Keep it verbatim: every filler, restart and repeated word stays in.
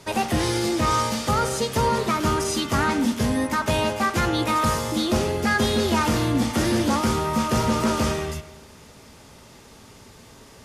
声で踏んだ星空の下に浮かべた涙、みんな見合いに行くよ。